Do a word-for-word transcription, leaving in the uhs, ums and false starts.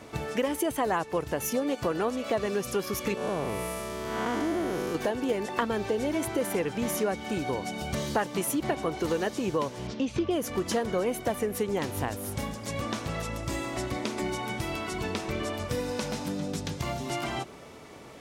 Gracias a la aportación económica de nuestros suscriptores. También a mantener este servicio activo. Participa con tu donativo y sigue escuchando estas enseñanzas.